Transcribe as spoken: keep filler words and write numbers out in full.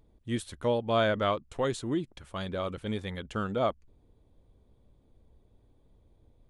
Used to call by about twice a week to find out if anything had turned up.